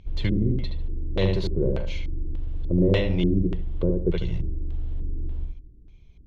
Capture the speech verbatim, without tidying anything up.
to eat and to scratch, a man need but begin.